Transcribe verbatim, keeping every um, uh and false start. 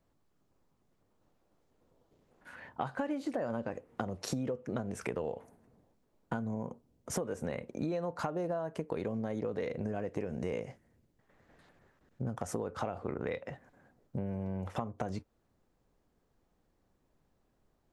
明かり自体はなんかあの黄色なんですけど、あのそうですね、家の壁が結構いろんな色で塗られてるんで、なんかすごいカラフルで、うーん、ファンタジ